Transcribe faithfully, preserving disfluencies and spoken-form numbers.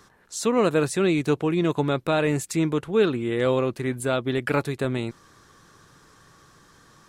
Solo la versione di Topolino come appare in Steamboat Willie è ora utilizzabile gratuitamente.